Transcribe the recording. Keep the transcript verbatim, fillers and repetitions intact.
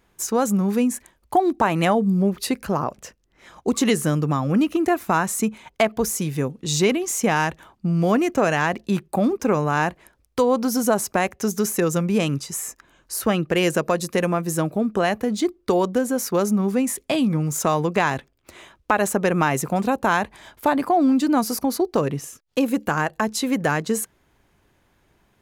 suas nuvens com um painel multi-cloud. Utilizando uma única interface, é possível gerenciar, monitorar e controlar todos os aspectos dos seus ambientes. Sua empresa pode ter uma visão completa de todas as suas nuvens em um só lugar. Para saber mais e contratar, fale com um de nossos consultores. Evitar atividades